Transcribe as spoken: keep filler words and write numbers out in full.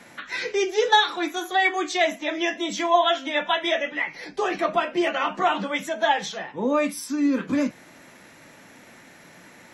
Иди нахуй со своим участием, нет ничего важнее победы, блядь. Только победа, оправдывайся дальше. Ой, цирк, блядь.